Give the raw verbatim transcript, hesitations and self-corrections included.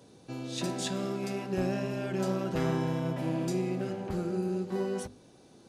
시청이 내려다 보이는 그곳